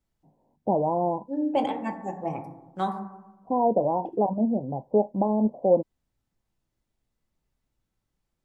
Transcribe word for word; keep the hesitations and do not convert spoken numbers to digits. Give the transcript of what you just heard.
แต่ว่าอืมเป็นอาการแปลกๆเนาะใช่แต่ว่าเราไม่เห็นแบบพวกบ้านคน